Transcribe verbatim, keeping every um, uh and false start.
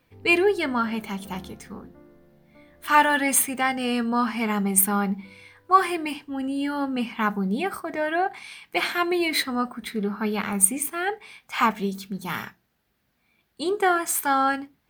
به روی ماه تک تکتون. فرا رسیدن ماه رمضان، ماه مهمونی و مهربونی خدا رو به همه شما کوچولوهای عزیزم تبریک میگم. این داستان